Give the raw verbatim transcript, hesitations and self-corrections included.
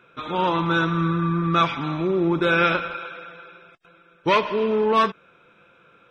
مقاما محمودا وقل رب